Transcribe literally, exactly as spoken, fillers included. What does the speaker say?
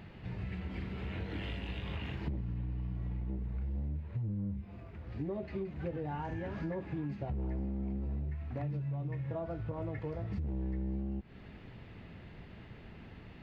Non si inizia l'aria, non finta. Bello il suono, trova il suono ancora.